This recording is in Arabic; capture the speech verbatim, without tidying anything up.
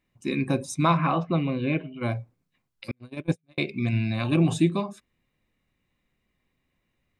انت تسمعها اصلا من غير من غير اسمها إيه؟ من غير موسيقى.